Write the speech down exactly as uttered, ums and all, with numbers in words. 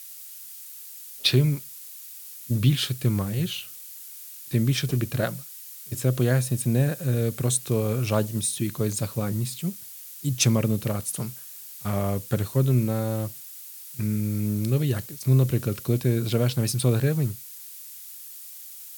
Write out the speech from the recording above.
чим більше ти маєш, тим більше тобі треба. І це пояснюється не е, просто жадібністю, якоюсь захланністю і чи марнотратством, а переходом на м, новий якість. Ну, наприклад, коли ти живеш на вісімсот гривень,